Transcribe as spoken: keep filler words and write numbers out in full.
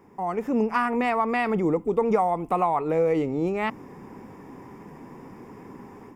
อ๋อนี่คือมึงอ้างแม่ว่าแม่มาอยู่แล้วกูต้องยอมตลอดเลยอย่างนี้ไง